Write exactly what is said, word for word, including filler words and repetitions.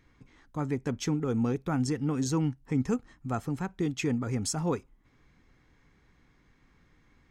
coi việc tập trung đổi mới toàn diện nội dung, hình thức và phương pháp tuyên truyền bảo hiểm xã hội